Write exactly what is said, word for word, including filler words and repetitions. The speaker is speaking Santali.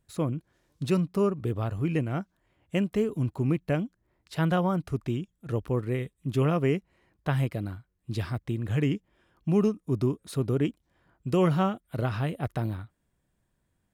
ᱥᱚᱱ ᱡᱚᱱᱛᱚᱨ ᱵᱮᱵᱷᱟᱨ ᱦᱩᱭ ᱞᱮᱱᱟ, ᱮᱱᱛᱮ ᱩᱱᱠᱩ ᱢᱤᱫᱴᱟᱝ ᱪᱷᱟᱸᱫᱟᱣᱟᱱ ᱛᱷᱩᱛᱤ ᱨᱚᱯᱚᱲ ᱨᱮ ᱡᱚᱲᱟᱣᱮ ᱛᱟᱦᱮᱸ ᱠᱟᱱᱟ ᱡᱟᱦᱟᱸ ᱛᱤᱱ ᱜᱷᱟᱹᱲᱤ ᱢᱩᱲᱩᱫ ᱩᱫᱩᱜ ᱥᱚᱫᱚᱨᱤᱡ ᱫᱚᱲᱦᱟ ᱨᱟᱦᱟᱭ ᱟᱛᱟᱝᱼᱟ ᱾